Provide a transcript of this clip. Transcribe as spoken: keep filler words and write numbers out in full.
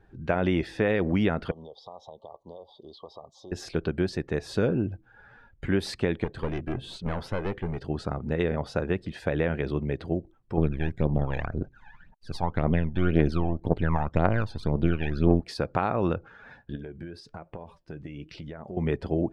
Dans les faits, oui, entre mille neuf cent cinquante-neuf et soixante-six, l'autobus était seul, plus quelques trolleybus. Mais on savait que le métro s'en venait et on savait qu'il fallait un réseau de métro pour une ville comme Montréal. Ce sont quand même deux réseaux complémentaires, ce sont deux réseaux qui se parlent. Le bus apporte des clients au métro